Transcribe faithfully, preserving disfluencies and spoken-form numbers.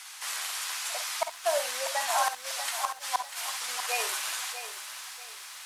especially with an audience engaged.